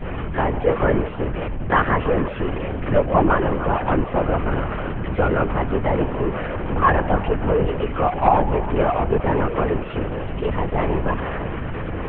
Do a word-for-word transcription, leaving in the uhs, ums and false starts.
କାର୍ଯ୍ୟକରିଛି ତାହା ହେଉଛି ଲୋକମାନଙ୍କ ଅଂଶଗ୍ରହଣ। ଜନଭାଗିଦାରୀକୁ ଭାରତ କିପରି ଏକ ଅଦ୍ୱିତୀୟ ଅଭିଯାନ କରିଛି ଏହା ଜାଣିବା।